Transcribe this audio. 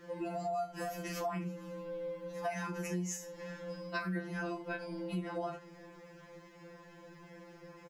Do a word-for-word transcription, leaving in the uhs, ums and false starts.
That's a bit fine. I am at least. I really hope, and you know what?